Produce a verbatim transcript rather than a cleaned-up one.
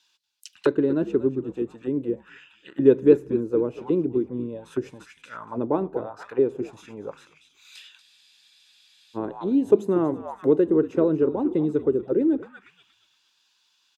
Так или иначе, вы будете эти деньги, или ответственность за ваши деньги будет не сущность монобанка, а скорее сущность универсала. И, собственно, вот эти вот челленджер банки, они заходят на рынок,